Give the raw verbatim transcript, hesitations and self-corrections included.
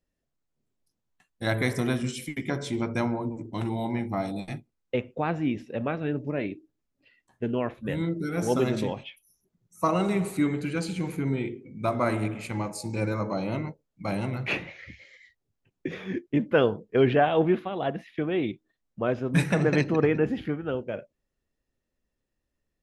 É a questão da justificativa até onde, onde o homem vai, né? É quase isso, é mais ou menos por aí. The Northman, Hum, O Homem do interessante. Norte. Falando em filme, tu já assistiu um filme da Bahia aqui chamado Cinderela Baiana? Baiana? Então, eu já ouvi falar desse filme aí, mas eu nunca me aventurei nesse filme não, cara.